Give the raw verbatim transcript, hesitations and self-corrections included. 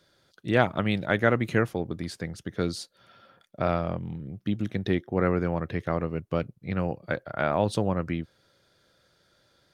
Yeah, I mean, I gotta be careful with these things because um, people can take whatever they want to take out of it. But you know, I, I also want to be